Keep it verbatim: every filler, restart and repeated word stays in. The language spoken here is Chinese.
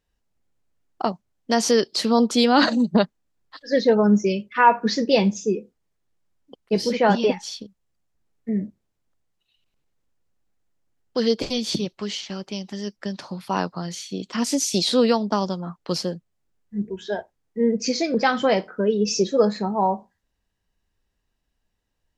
哦，那是吹风机吗？不是吹风机，它不是电器，也不不是需要电。电器，嗯，不是电器，也不需要电，但是跟头发有关系。它是洗漱用到的吗？不是，嗯，不是。嗯，其实你这样说也可以，洗漱的时候